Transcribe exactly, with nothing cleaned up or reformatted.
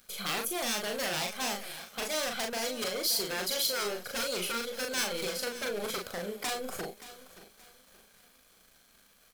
条件啊等等来看，好像还蛮原始的，就是可以说是跟那里野生动物是同甘苦。